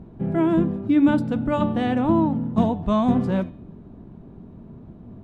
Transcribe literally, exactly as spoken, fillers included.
You must have brought that on, oh bones.